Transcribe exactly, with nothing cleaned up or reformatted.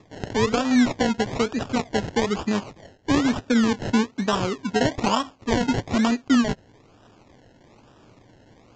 Übergangstemperatur ist noch, das werde ich noch ewig benutzen, weil Blätter, glaube ich, kann man immer